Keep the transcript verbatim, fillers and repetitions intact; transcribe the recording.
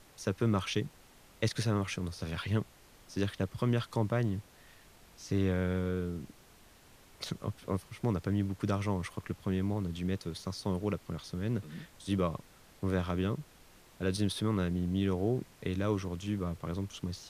ça peut marcher. Est-ce que ça va marcher? On n'en savait rien. C'est-à-dire que la première campagne, c'est... Euh... Oh, franchement, on n'a pas mis beaucoup d'argent. Je crois que le premier mois, on a dû mettre cinq cents euros la première semaine. Mmh. Je me suis dit, bah, on verra bien. À la deuxième semaine, on a mis mille euros. Et là, aujourd'hui, bah, par exemple, ce mois-ci,